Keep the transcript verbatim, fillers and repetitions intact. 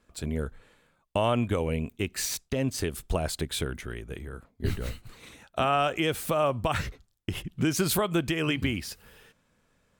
It's in your ongoing extensive plastic surgery that you're you're doing. uh, if uh, by, this is from the Daily Beast.